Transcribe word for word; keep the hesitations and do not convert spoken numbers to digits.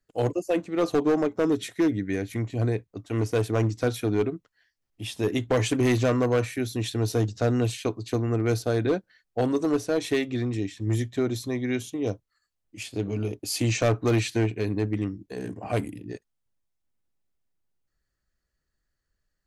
Orada sanki biraz hobi olmaktan da çıkıyor gibi ya. Çünkü hani atıyorum mesela işte ben gitar çalıyorum. İşte ilk başta bir heyecanla başlıyorsun, işte mesela gitar nasıl çal- çalınır vesaire. Onda da mesela şeye girince, işte müzik teorisine giriyorsun ya. İşte böyle C sharp'lar, işte e, ne bileyim, e, ha-